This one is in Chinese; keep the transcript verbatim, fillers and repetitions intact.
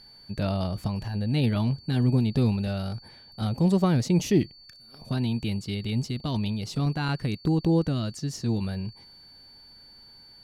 的访谈的内容。那如果你对我们的呃工作坊有兴趣，欢迎点击连结报名，也希望大家可以多多的支持我们。